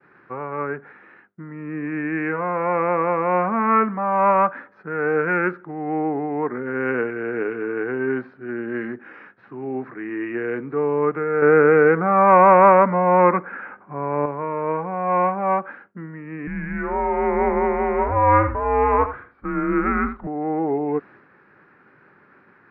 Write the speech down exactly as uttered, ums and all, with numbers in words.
Ay, mi alma se escurece, sufriendo del amor. Ah, mi alma se escurece.